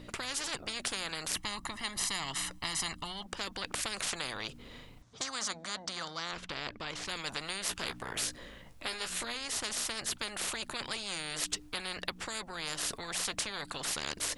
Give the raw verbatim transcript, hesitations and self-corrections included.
President Buchanan spoke of himself as an old public functionary. He was a good deal laughed at by some of the newspapers, and the phrase has since been frequently used in an opprobrious or satirical sense.